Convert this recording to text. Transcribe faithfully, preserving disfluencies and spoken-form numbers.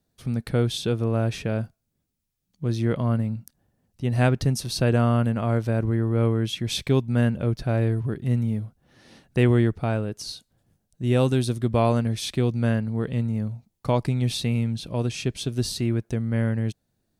from the coasts of Elisha was your awning. The inhabitants of Sidon and Arvad were your rowers. Your skilled men, O Tyre, were in you. They were your pilots. The elders of Gebal and her skilled men were in you, caulking your seams, all the ships of the sea with their mariners.